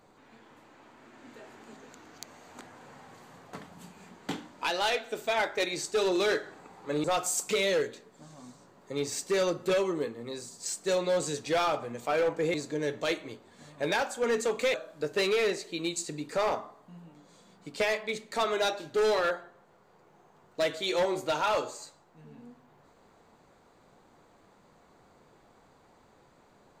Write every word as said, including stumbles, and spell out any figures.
I like the fact that he's still alert and he's not scared. Uh-huh. And he's still a Doberman and he still knows his job, and if I don't behave, he's going to bite me. Uh-huh. And that's when it's okay. The thing is, he needs to be calm. Mm-hmm. He can't be coming at the door like he owns the house.